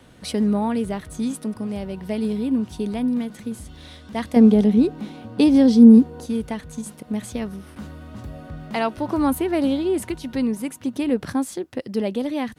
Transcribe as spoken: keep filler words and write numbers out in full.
fonctionnement, les artistes. Donc on est avec Valérie, donc, qui est l'animatrice d'Artem Gallery, et Virginie, qui est artiste. Merci à vous. Alors pour commencer, Valérie, est-ce que tu peux nous expliquer le principe de la galerie Artem ?